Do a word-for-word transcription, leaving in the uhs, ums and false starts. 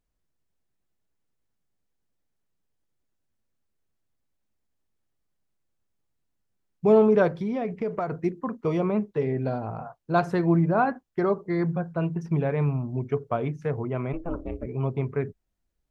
Bueno, mira, aquí hay que partir porque obviamente la, la seguridad creo que es bastante similar en muchos países, obviamente, uno siempre